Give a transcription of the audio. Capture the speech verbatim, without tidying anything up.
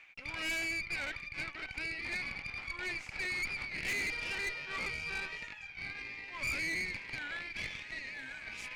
Drain activity increasing aging process. Why